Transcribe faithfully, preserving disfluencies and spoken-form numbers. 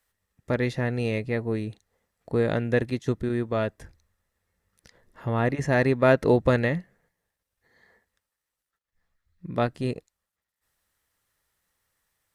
परेशानी है क्या कोई? कोई अंदर की छुपी हुई बात? हमारी सारी बात ओपन है। बाकी